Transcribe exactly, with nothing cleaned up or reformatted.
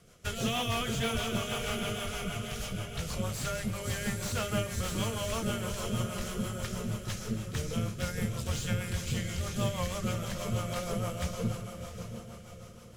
دلم به این خوشه یکی رو دارم